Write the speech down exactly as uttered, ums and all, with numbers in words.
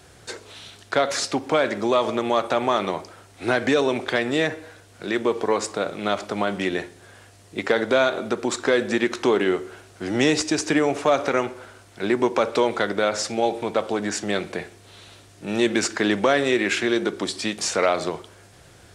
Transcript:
Как вступать к главному атаману? На белом коне, либо просто на автомобиле. И когда допускать директорию? Вместе с триумфатором, либо потом, когда смолкнут аплодисменты. Не без колебаний решили допустить сразу.